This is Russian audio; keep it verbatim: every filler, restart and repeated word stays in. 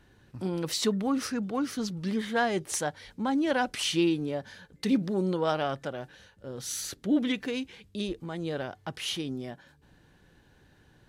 все больше и больше сближается манера общения трибунного оратора с публикой и манера общения